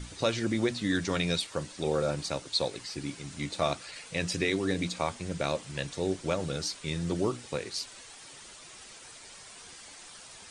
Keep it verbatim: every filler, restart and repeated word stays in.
A pleasure to be with you. You're joining us from Florida. I'm south of Salt Lake City in Utah. And today we're going to be talking about mental wellness in the workplace.